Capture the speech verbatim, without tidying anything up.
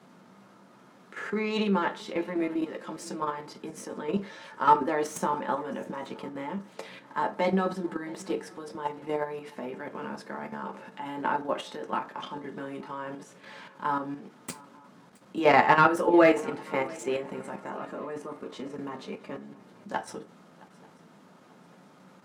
pretty much every movie that comes to mind instantly. Um, there is some element of magic in there. Uh, Bed Knobs and Broomsticks was my very favourite when I was growing up, and I watched it like a hundred million times. Um, yeah, and I was always into fantasy and things like that. Like I always loved witches and magic and that sort of